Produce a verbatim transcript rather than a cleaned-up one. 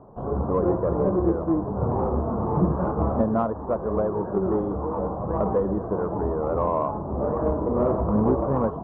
to what you're getting into, and not expect a label to be a babysitter for you at all. I mean, we pretty much